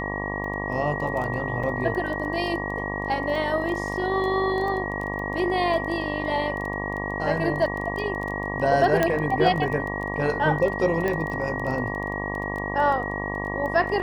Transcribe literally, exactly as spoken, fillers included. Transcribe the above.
اه طبعا، يا نهار ابيض. فاكر اغنية انا والشوق بنادي لك؟ فاكر انت انا الأغنية دي؟ ده ده وفاكر كانت اغنية جامده، تانية كان كان اه كنت اكتر اغنيه كنت بحبها لها. اه وفاكر